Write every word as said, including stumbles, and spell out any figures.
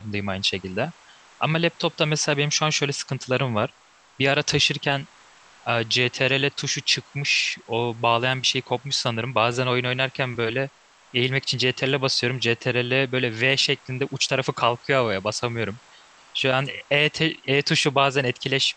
dayım aynı şekilde. Ama laptopta mesela benim şu an şöyle sıkıntılarım var. Bir ara taşırken e, C T R L tuşu çıkmış, o bağlayan bir şey kopmuş sanırım. Bazen oyun oynarken böyle eğilmek için C T R L basıyorum. C T R L böyle V şeklinde uç tarafı kalkıyor havaya, basamıyorum. Şu an E, te- E tuşu bazen etkileş